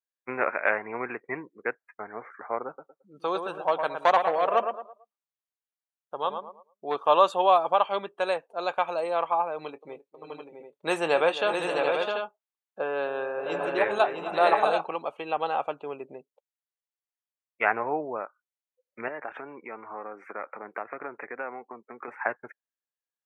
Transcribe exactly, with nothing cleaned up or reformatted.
إن يعني يوم الإتنين بجد يعني وصلت للحوار ده. أنت وصلت الحوار كان فرحه وقرّب تمام، وخلاص هو فرحه يوم التلات، قال لك هاحلق إيه، هاروح أحلق يوم الإتنين، يوم الإتنين نزل يا باشا، نزل يا باشا آآ ينزل يحلق، لا الحلاقين كلّهم قافلين، لمّا أنا قفلت يوم الإتنين. يعني هو مات عشان يا نهار أزرق! طب أنت على فكرة أنت كده ممكن تنقذ حياة ناس